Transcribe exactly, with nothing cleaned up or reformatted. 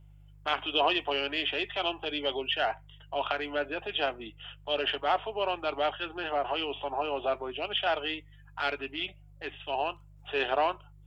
محدوده‌های پایانی شهید کلانتری و گلشهر. آخرین وضعیت جوی: بارش برف و باران در برخی از محورهای استان‌های آذربایجان شرقی، اردبیل، اصفهان، تهران،